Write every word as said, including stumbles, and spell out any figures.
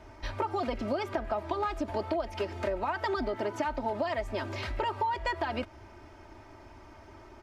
Проходить виставка в Палаці Потоцьких. Триватиме до тридцятого вересня. Приходьте та від...